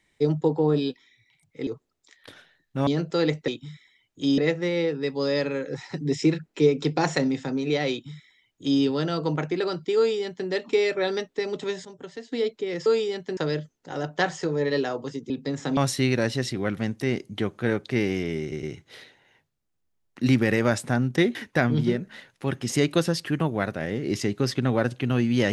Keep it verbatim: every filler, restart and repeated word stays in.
es un poco el, el no. del este y es de, de poder decir qué, qué pasa en mi familia y, y bueno, compartirlo contigo y entender que realmente muchas veces es un proceso y hay que eso y intentar saber adaptarse o ver el lado positivo, el pensamiento. No, sí, gracias. Igualmente, yo creo que liberé bastante también, uh-huh. porque si hay cosas que uno guarda, ¿eh? Y si hay cosas que uno guarda que uno vivía